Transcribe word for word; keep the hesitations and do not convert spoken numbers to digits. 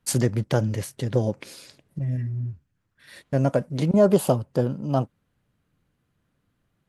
スで見たんですけど、えーでなんかギニアビサウってなん